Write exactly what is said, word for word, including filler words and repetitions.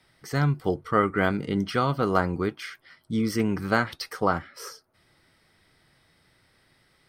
Example program in Java language using that class.